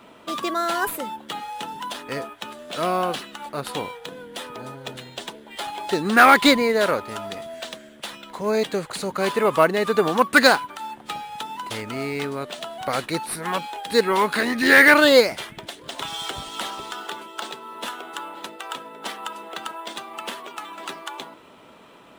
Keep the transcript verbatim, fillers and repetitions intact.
行ってます。え、あー、あ、そう。ってんなわけねえだろ、てめえ。声と服装変えてればバレないとでも思ったか。てめえはバケツ持って廊下に出やがれ。